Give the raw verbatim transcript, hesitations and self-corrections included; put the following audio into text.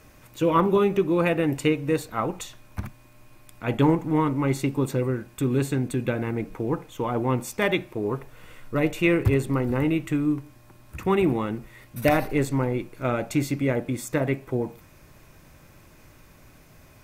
So I'm going to go ahead and take this out. I don't want my S Q L Server to listen to dynamic port, so I want static port. Right here is my ninety-two dot twenty-one. That is my uh, T C P I P static port.